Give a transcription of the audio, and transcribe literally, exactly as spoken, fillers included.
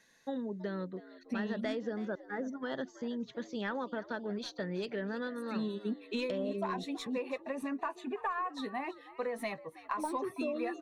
mudando, sim. Mas há dez anos atrás não era assim, tipo assim, ah, uma protagonista negra, não, não, não, não. Sim. E aí é... a gente vê representatividade, né? Por exemplo, a Mas sua filha,